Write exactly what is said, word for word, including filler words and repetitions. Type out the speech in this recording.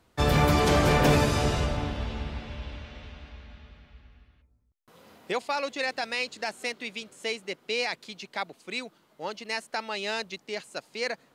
Eu falo diretamente da cento e vinte e seis D P aqui de Cabo Frio, onde nesta manhã de terça-feira